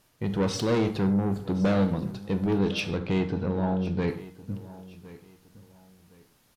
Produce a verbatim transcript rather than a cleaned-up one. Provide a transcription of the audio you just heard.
It was later moved to Belmont, a village located along the